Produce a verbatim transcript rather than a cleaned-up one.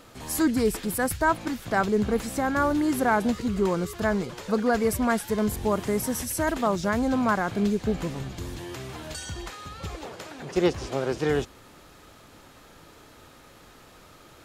Судейский состав представлен профессионалами из разных регионов страны во главе с мастером спорта СССР волжанином Маратом Якуповым. Интересно смотреть зрелище.